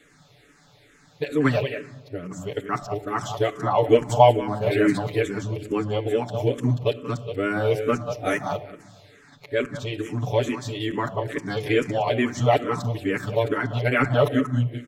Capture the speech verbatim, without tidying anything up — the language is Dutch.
Ik